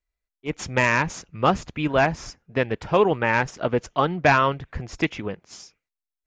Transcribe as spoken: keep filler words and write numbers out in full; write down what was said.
Its mass must be less than the total mass of its unbound constituents.